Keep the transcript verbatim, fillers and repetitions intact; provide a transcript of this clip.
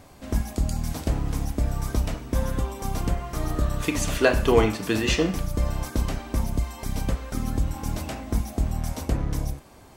Fix the flat door into position.